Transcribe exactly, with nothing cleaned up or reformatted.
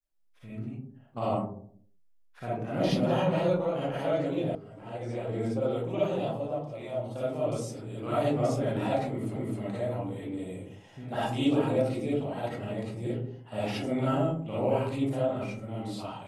فاهمني؟ اه. فانت ماشي، ده حاجه حاجه حاجه جميله، حاجه زي بالنسبه لك كل واحد هياخدها بطريقه مختلفه، بس الواحد مثلا الحاكم في في مكان، او اللي تحت ايده حاجات كتير، او حاكم حاجات كتير، هيشوف انها لو هو حكيم فعلا هيشوف انها مش صح.